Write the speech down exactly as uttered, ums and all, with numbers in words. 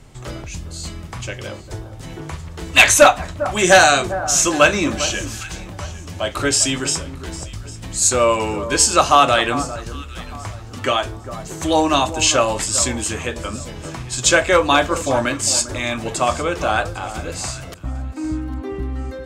Let's check it out. Next up, we have Selenium Shift by Chris Severson. So this is a hot item. Got flown off the shelves as soon as it hit them. So check out my performance, and we'll talk about that after this.